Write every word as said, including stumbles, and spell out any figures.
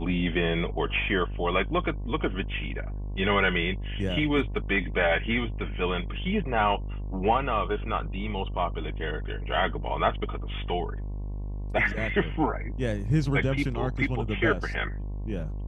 believe in or cheer for. Like, look at look at Vegeta. You know what I mean? Yeah. He was the big bad. He was the villain. But he is now one of, if not the most popular character in Dragon Ball, and that's because of story. Exactly. Right. Yeah, his redemption like people, arc is one of the best. For him. Yeah.